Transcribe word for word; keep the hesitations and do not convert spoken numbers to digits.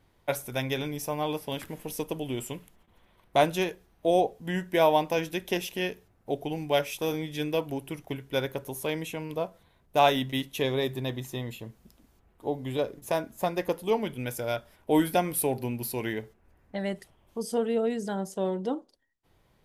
Üniversiteden gelen insanlarla tanışma fırsatı buluyorsun. Bence o büyük bir avantajdı. Keşke okulun başlangıcında bu tür kulüplere katılsaymışım da daha iyi bir çevre edinebilseymişim. O güzel. Sen sen de katılıyor muydun mesela? O yüzden mi sordun bu soruyu? Evet, bu soruyu o yüzden sordum.